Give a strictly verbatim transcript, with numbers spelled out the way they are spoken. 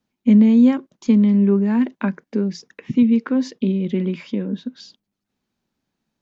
En ella tienen lugar actos cívicos y religiosos.